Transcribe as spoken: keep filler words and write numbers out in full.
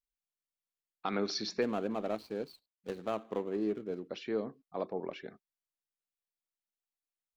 Amb el sistema de madrasses es va proveir d'educació a la població.